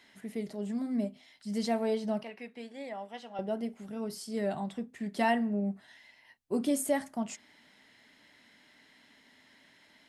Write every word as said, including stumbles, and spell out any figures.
plus fait le tour du monde, mais j'ai déjà voyagé dans quelques pays et en vrai, j'aimerais bien découvrir aussi euh, un truc plus calme où, ok, certes, quand tu